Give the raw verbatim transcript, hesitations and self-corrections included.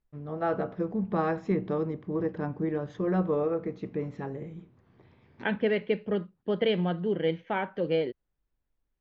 Non ha da preoccuparsi e torni pure tranquillo al suo lavoro che ci pensa lei. Anche perché pro- potremmo addurre il fatto che